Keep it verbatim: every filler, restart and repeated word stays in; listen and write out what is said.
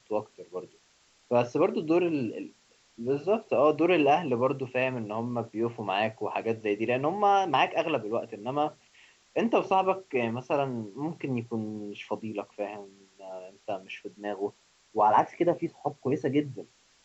اكتر برضو. بس برضو دور ال... ال- بالظبط اه دور الاهل برضو، فاهم ان هم بيقفوا معاك وحاجات زي دي، لان هم معاك اغلب الوقت. انما انت وصاحبك مثلا ممكن يكون مش فضيلك، فاهم؟ آه، انت مش في دماغه. وعلى عكس كده في صحاب كويسه جدا